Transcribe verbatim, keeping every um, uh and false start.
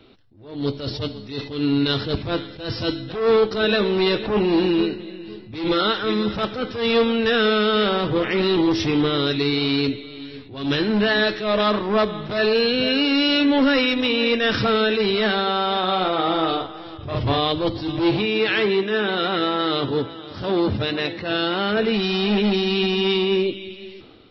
ومتصدق نخف التصدق لم يكن بما أنفقت يمناه علم شمالي ومن ذاكر الرب المهيمين خاليا ففاضت به عيناه خوف نكالي.